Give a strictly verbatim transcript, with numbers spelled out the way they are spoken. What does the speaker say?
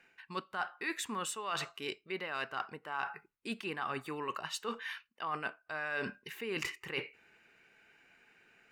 Mutta yksi mun suosikkivideoita, mitä ikinä on julkaistu, on ö, Field Trip.